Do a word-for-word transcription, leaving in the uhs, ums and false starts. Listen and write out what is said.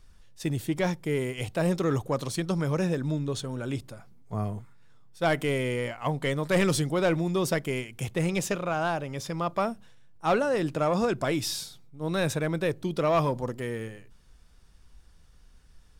significa que estás dentro de los cuatrocientos mejores del mundo según la lista. Wow. O sea que, aunque no estés en los cincuenta del mundo, o sea que, que estés en ese radar, en ese mapa, habla del trabajo del país, no necesariamente de tu trabajo, porque